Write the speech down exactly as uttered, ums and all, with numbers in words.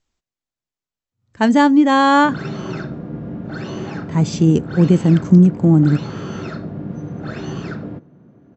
감사합니다. 다시 오대산 국립공원으로